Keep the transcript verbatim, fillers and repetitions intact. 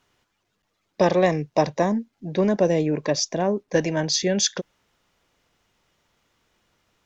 Parlem, per tant, d'un aparell orquestral de dimensions claríssimes.